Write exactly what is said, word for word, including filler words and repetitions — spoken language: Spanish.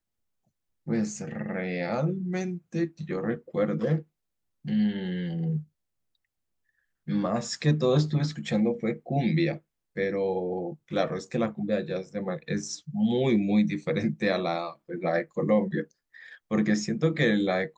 Pues realmente que yo recuerde, mm, más que todo estuve escuchando fue cumbia, pero claro, es que la cumbia allá es, de ma- es muy, muy diferente a la, pues, la de Colombia, porque siento que la de